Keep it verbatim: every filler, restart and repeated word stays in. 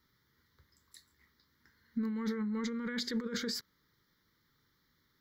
Ну, може, може нарешті буде щось